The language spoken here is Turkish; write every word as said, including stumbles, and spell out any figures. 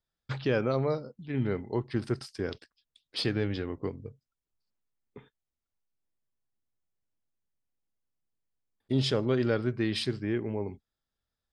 Yok yani ama bilmiyorum. O kültür tutuyor artık. Bir şey demeyeceğim o konuda. İnşallah ileride değişir diye umalım.